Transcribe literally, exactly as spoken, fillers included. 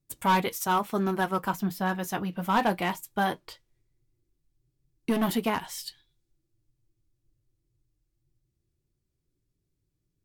pride itself on the level of customer service that we provide our guests, but you're not a guest.